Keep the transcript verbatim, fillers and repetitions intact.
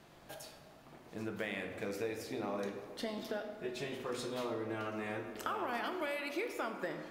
in the band because they, you know, they changed up. They change personnel every now and then. All right, I'm ready to hear something.